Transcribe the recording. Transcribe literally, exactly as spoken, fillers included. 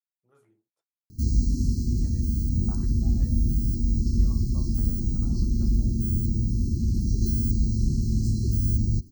نزلت كانت أحلى يعني، دي أكتر حاجة نشانة عملتها في حياتي يعني.